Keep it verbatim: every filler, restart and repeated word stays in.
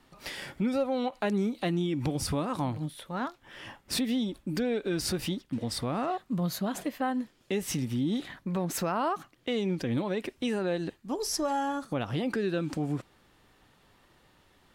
Nous avons Annie. Annie, bonsoir. Bonsoir. Suivi de euh, Sophie. Bonsoir. Bonsoir Stéphane. Et Sylvie. Bonsoir. Et nous terminons avec Isabelle. Bonsoir. Voilà, rien que des dames pour vous.